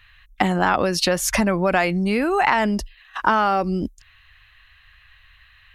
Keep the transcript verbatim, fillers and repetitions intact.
And that was just kind of what I knew. And um,